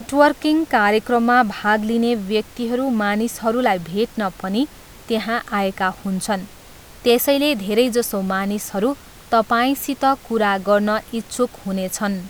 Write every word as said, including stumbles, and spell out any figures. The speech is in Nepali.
नेटवर्किङ कार्यक्रममा भाग लिने व्यक्तिहरू मानिसहरूलाई भेट्न पनि त्यहाँ आएका हुन्छन्, त्यसैले धेरैजसो मानिसहरू तपाईँसित कुरा गर्न इच्छुक हुनेछन्।